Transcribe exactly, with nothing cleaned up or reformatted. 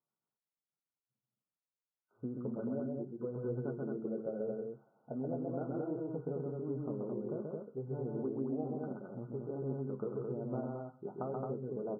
Sí, compañía, sí, pues esa película tal vez. A mí la que más me gusta, creo que es mi favorita, es la de Willy Wonka. No sé si has visto, creo que se llama La fábrica de chocolate.